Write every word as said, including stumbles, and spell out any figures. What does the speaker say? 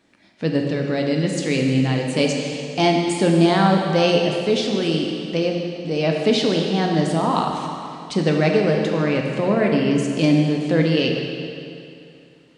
for the thoroughbred industry in the United States. And so now they officially they they officially hand this off to the regulatory authorities in the thirty-eight